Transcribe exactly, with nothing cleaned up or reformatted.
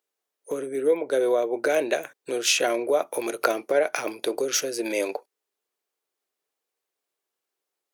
Orubiri rw'omugabe wa Buganda nirushangwa omuri Kampala aha mutwe gw'orushozi Mengo.